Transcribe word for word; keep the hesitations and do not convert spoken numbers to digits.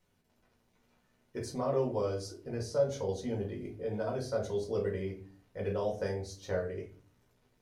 Its motto was, in essentials unity, in non-essentials liberty, and in all things charity.